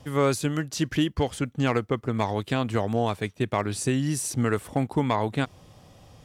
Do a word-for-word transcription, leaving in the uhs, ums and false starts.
se multiplient pour soutenir le peuple marocain durement affecté par le séisme. Le franco-marocain